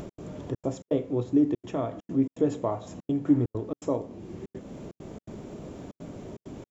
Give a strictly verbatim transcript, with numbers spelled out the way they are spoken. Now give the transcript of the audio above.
The suspect was later charged with trespass and criminal assault.